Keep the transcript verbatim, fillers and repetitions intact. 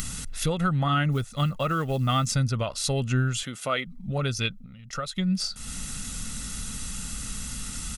filled her mind with unutterable nonsense about soldiers who fight, what is it, Etruscans?